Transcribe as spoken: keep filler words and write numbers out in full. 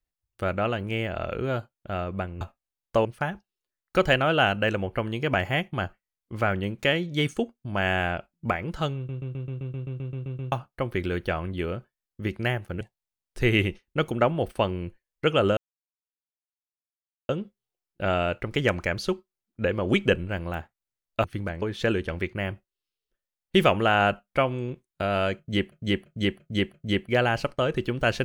và đó là nghe ở uh, bằng tone Pháp. Có thể nói là đây là một trong những cái bài hát mà vào những cái giây phút mà bản thân trong việc lựa chọn giữa Việt Nam và nước thì nó cũng đóng một phần rất là lớn uh, trong cái dòng cảm xúc để mà quyết định rằng là ở phiên bản tôi sẽ lựa chọn Việt Nam. Hy vọng là trong uh, dịp dịp dịp dịp dịp gala sắp tới thì chúng ta sẽ